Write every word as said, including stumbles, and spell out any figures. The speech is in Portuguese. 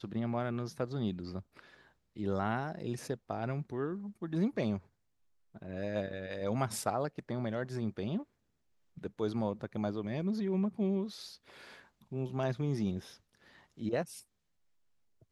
sobrinha mora nos Estados Unidos, né? E lá eles separam por, por desempenho. É, é uma sala que tem o melhor desempenho, depois uma outra que é mais ou menos, e uma com os, com os mais ruinzinhos. E essa,